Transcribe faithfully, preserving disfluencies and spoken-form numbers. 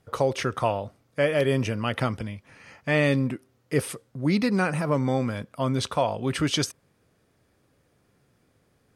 culture call at, at Engine, my company. And if we did not have a moment on this call, which was just